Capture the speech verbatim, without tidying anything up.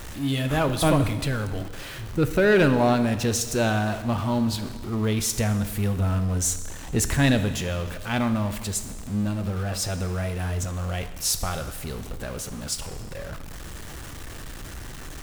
Yeah, that was On fucking terrible. The third and long that just uh, Mahomes raced down the field on was is kind of a joke. I don't know if just none of the refs had the right eyes on the right spot of the field, but that was a missed hold there.